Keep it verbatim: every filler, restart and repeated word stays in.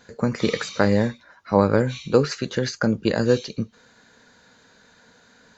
frequently expire; however, those features can be added into